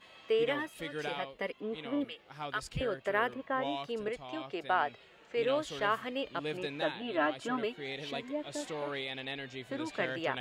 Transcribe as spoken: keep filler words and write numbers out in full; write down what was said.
तेरह सौ छिहत्तर ईस्वी में अपने उत्तराधिकारी की मृत्यु के बाद फिरोज शाह ने अपने सभी राज्यों में शरियत शुरू कर दिया।